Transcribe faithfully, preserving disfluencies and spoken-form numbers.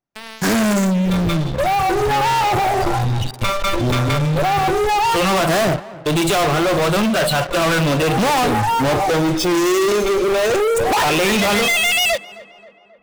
ধন্যবাদ। হ্যাঁ যদি চাও ভালো বদনটা ছাড়তে হবে মদের মদ মদটা বুঝছি তাহলেই ভালো।